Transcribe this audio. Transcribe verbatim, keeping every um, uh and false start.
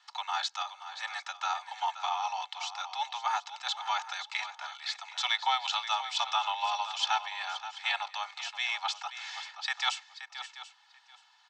kokonaista ennen tätä oman pään aloitusta ja tuntui vähän, että pitäisikö vaihtaa jo kentällistä, mutta se oli Koivuselta sata nolla aloitus häviää, hieno toimitus viivasta. Sitten jos, sit jos, jos